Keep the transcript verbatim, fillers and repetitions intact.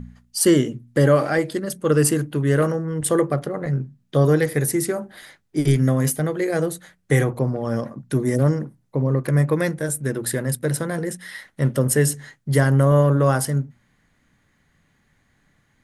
Sí, pero hay quienes, por decir, tuvieron un solo patrón en todo el ejercicio y no están obligados, pero como tuvieron, como lo que me comentas, deducciones personales, entonces ya no lo hacen